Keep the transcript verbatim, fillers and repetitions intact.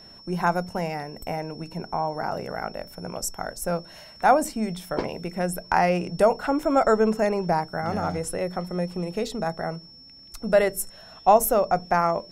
we have a plan and we can all rally around it for the most part. So that was huge for me because I don't come from an urban planning background, yeah. obviously. I come from a communication background. But it's also about